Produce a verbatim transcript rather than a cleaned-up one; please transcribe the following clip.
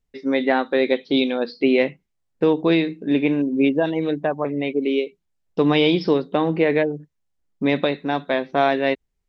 इसमें जहाँ पर एक अच्छी यूनिवर्सिटी है, तो कोई लेकिन वीजा नहीं मिलता पढ़ने के लिए। तो मैं यही सोचता हूँ कि अगर मेरे पास इतना पैसा आ जाए